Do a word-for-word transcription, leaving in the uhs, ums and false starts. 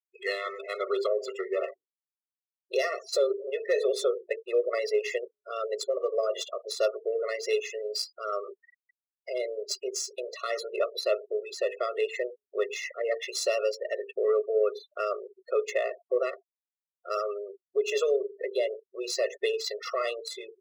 and, and the results that you're getting? Yeah, so NUCA is also a big organization. Um, it's one of the largest upper cervical organizations, um, and it's in ties with the Upper Cervical Research Foundation, which I actually serve as the editorial board um, co-chair for that, um, which is all, again, research-based and trying to